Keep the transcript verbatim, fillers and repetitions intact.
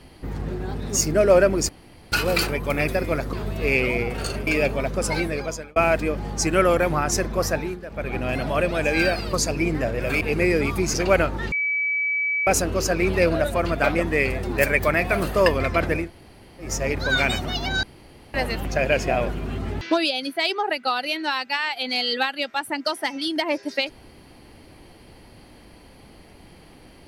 Si no logramos que se puedan reconectar con las, eh, con las cosas lindas que pasan en el barrio, si no logramos hacer cosas lindas para que nos enamoremos de la vida, cosas lindas de la vida, es medio difícil. Bueno, pasan cosas lindas, es una forma también de, de reconectarnos todos con la parte linda y seguir con ganas, ¿no? Gracias. Muchas gracias a vos. Muy bien, y seguimos recorriendo acá en el barrio Pasan Cosas Lindas este festival.